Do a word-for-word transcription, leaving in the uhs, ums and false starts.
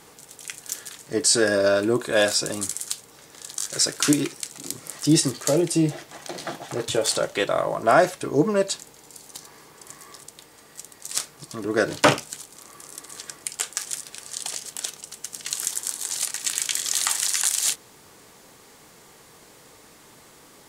It's uh, look as a as a decent quality. Let's just uh, get our knife to open it. And look at it.